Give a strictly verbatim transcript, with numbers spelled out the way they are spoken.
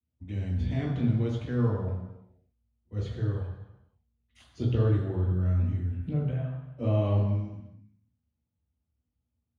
games. Hampton and West Carroll. West Carroll. It's a dirty word around here. No doubt. Um,